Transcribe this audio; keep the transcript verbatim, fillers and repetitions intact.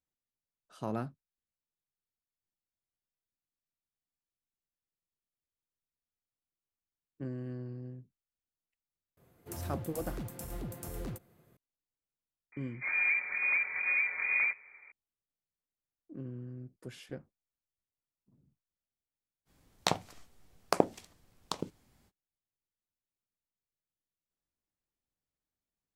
好了，嗯，差不多大。嗯嗯，不是。